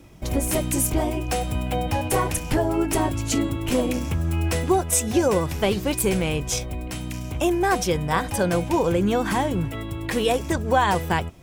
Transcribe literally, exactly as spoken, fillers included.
Cassette display dot co dot uk. What's your favourite image? Imagine that on a wall in your home. Create the wow factor.